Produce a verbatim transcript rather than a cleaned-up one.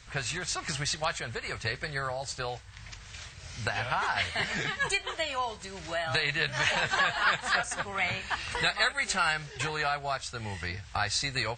Because you're still, because we see, watch you on videotape, and you're all still that yeah. high. Didn't they all do well? They did. That's great. Now, every time, Julie, I watch the movie, I see the